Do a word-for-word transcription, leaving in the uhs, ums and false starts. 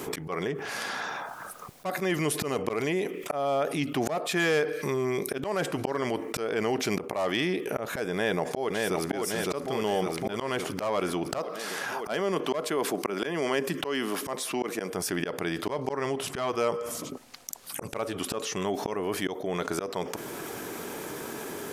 против Бърнли. Пак наивността на Бърнли а, и това, че м, едно нещо Борнемут е научен да прави, а, хайде не едно по, не е разбира се, но едно нещо дава резултат, а именно това, че в определени моменти, той в матча с Увърхемптън се видя преди това, Борнемут успява да прати достатъчно много хора в и около наказателната